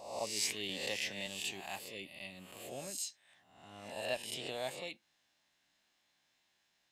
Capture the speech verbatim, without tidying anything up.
obviously detrimental to athlete and performance uh, of that particular athlete.